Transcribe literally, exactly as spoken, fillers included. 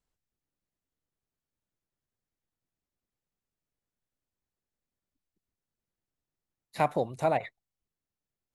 ครับผมเท่าไหร่